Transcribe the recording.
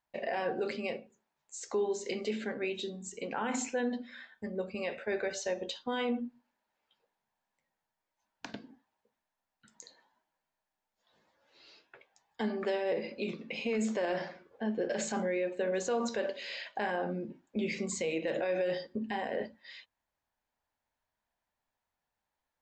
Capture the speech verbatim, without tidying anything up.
uh, looking at schools in different regions in Iceland and looking at progress over time. And the, you, here's the, uh, the a summary of the results, but um, you can see that over uh,